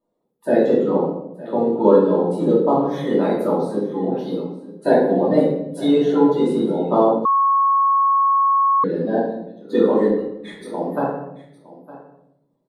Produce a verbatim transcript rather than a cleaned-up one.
在这种通过邮寄的方式来走私毒品，在国内接收这些邮包的人呢，最后认定是从犯。